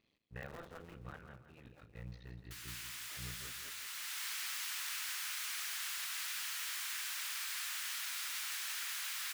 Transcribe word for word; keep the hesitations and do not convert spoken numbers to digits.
There was only one appeal against his decision, and it was written.